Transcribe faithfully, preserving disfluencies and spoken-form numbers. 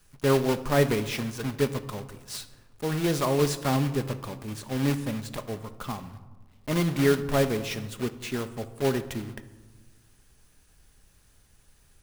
there were privations and difficulties, for he has always found difficulties only things to overcome, and endured privations with cheerful fortitude.